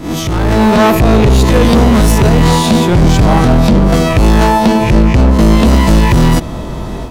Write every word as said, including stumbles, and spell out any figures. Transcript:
Scheinwerfer Licht, ihr junges Lächeln strahlt.